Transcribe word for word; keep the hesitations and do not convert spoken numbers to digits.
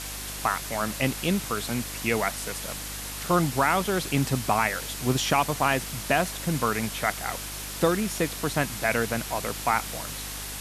platform and in-person P O S system. Turn browsers into buyers with Shopify's best converting checkout, thirty-six percent better than other platforms.